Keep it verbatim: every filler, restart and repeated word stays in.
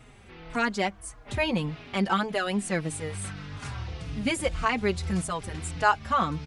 projects, training, and ongoing services. Visit highbridge consultants dot com